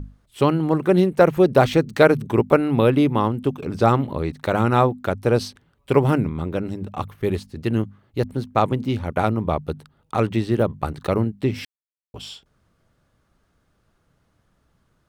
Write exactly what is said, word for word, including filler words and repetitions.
ژۄن مُلکَن ہٕنٛدِ طرفہٕ دہشت گرد گروپَن مٲلی معاونتُک الزام عائد کران آو قطرَس ترٛوہنَ منگن ہُنٛد اکھ فہرست دِنہٕ، یَتھ منٛز پابندی ہٹاونہٕ باپتھ الجزیرہ بنٛد کرُن تہِ شٲمِل اوس۔